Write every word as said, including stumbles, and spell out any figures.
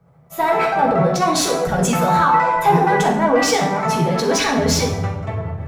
三要懂得战术，投其所好，才可能转败为胜，取得主场优势。